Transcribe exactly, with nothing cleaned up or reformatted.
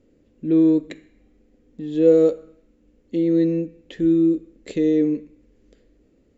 Look, the event came.